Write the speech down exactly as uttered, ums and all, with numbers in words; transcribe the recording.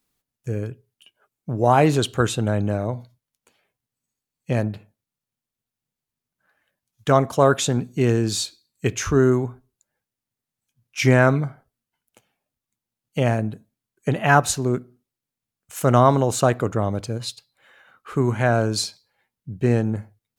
the wisest person I know. And Don Clarkson is a true gem and an absolute phenomenal psychodramatist who has been